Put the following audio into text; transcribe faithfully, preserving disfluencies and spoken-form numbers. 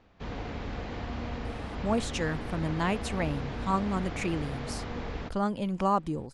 Moisture from the night's rain hung on the tree leaves, clung in globules